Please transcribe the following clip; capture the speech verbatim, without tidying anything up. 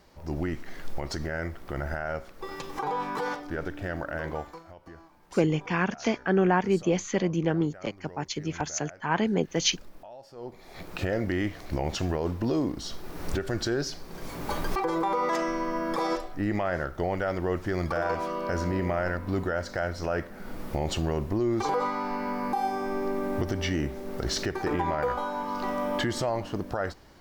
the week. Once again, gonna have the other camera angle help you. Quelle carte hanno l'aria di essere dinamite, capace di far saltare mezza città. Also can be Lonesome Road Blues. Difference is E minor, going down the road feeling bad as an E minor. Bluegrass guys like Lonesome Road Blues with a G. They skip the E minor. Two songs for the price.